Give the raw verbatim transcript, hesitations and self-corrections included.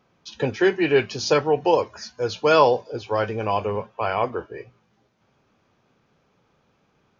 He contributed to several books, as well as writing an autobiography.